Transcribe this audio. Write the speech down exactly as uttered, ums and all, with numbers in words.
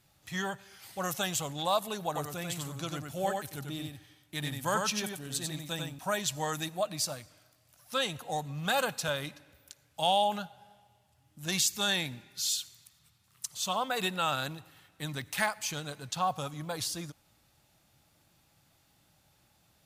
pure, whatever things are lovely, whatever things are of a good report, if there be any virtue, if there's anything praiseworthy, what did he say? Think or meditate on these things. Psalm eighty-nine, in the caption at the top of it, you may see the